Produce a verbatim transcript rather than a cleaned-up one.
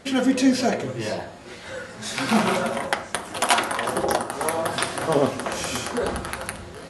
Every two seconds? Yeah. Oh.